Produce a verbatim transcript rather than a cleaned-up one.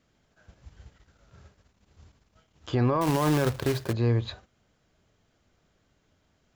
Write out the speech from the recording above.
кино номер триста девять